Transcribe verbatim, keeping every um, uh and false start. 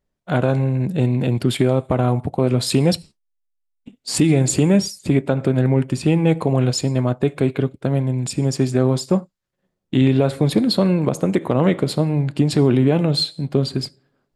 harán en, en tu ciudad para un poco de los cines. Sigue en cines, sigue tanto en el multicine como en la Cinemateca y creo que también en el Cine seis de agosto. Y las funciones son bastante económicas, son quince bolivianos, entonces